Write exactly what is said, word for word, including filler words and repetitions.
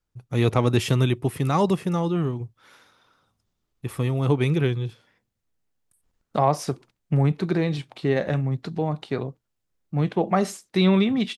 Aí eu tava deixando ele pro final do final do jogo. E foi um erro bem grande. Nossa, muito grande, porque é, é muito bom aquilo. Muito bom. Mas tem um limite